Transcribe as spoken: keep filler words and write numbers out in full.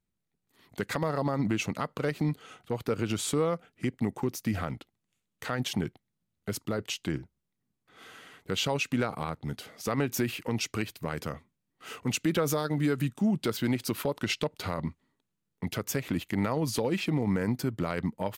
Der Kameramann will schon abbrechen, doch der Regisseur hebt nur kurz die Hand. Kein Schnitt. Es bleibt still. Der Schauspieler atmet, sammelt sich und spricht weiter. Und später sagen wir, wie gut, dass wir nicht sofort gestoppt haben. Und tatsächlich, genau solche Momente bleiben oft